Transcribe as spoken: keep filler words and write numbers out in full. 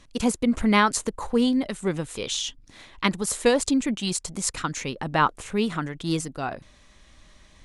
It has been pronounced the queen of river fish and was first introduced to this country about three hundred years ago.